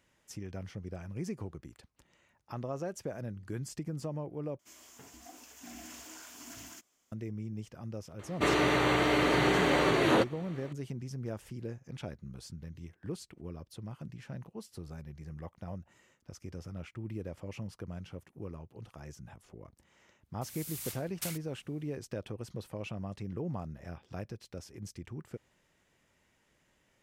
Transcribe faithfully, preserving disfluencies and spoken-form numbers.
Ziel dann schon wieder ein Risikogebiet. Andererseits, wer einen günstigen Sommerurlaub Pandemie nicht anders als sonst. Überlegungen werden sich in diesem Jahr viele entscheiden müssen, denn die Lust, Urlaub zu machen, die scheint groß zu sein in diesem Lockdown. Das geht aus einer Studie der Forschungsgemeinschaft Urlaub und Reisen hervor. Maßgeblich beteiligt an dieser Studie ist der Tourismusforscher Martin Lohmann. Er leitet das Institut für